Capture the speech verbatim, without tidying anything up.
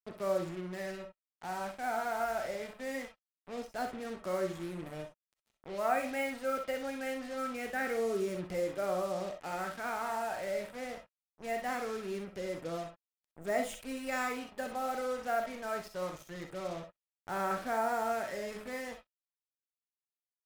Kozimy, aha, echy, ostatnią kozimy. Oj mężu, ty mój mężu, nie daruję tego, aha, echy, nie daruję tego. Weź kija idź do boru, zabinoj starszego, aha, echy,